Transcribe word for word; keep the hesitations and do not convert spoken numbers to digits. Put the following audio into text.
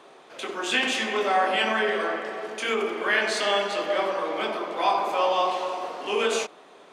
To present you with our Henry are two of the grandsons of Governor Winthrop Rockefeller, Louis